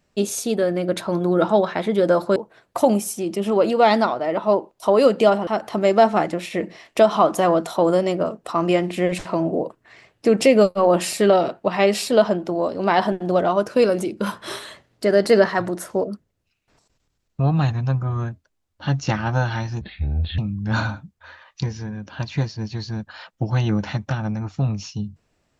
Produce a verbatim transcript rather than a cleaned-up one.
细的那个程度，然后我还是觉得会空隙，就是我一歪脑袋，然后头又掉下来，他他没办法，就是正好在我头的那个旁边支撑我。就这个我试了，我还试了很多，我买了很多，然后退了几个，觉得这个还不错。我买的那个，它夹的还是挺的，就是它确实就是不会有太大的那个缝隙。